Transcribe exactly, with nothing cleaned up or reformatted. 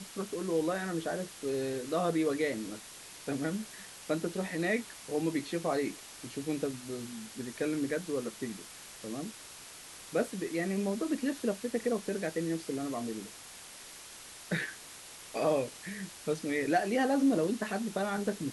تروح تقول له والله انا مش عارف آه، ظهري وجعني مثلا. تمام. فانت تروح هناك وهم بيكشفوا عليك، يشوفوا انت ب- بتتكلم بجد ولا بتكذب. تمام. بس ب... يعني الموضوع بتلف لفتة كده وبترجع تاني نفس اللي انا بعمله ده. اه. فاسمه ايه، لا ليها لازمه لو انت حد فعلا عندك